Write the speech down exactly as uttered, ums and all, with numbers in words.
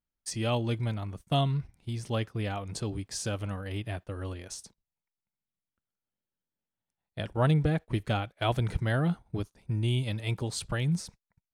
C L ligament on the thumb. He's likely out until week seven or eight at the earliest. At running back, we've got Alvin Kamara with knee and ankle sprains.